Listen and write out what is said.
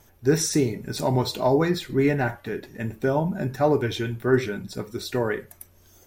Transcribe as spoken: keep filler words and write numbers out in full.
This scene is almost always reenacted in film and television versions of the story.